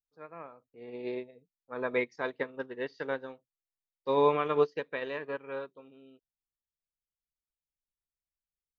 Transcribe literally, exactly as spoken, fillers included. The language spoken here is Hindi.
सोच रहा था कि मतलब एक साल के अंदर विदेश चला जाऊँ। तो मतलब उसके पहले अगर तुम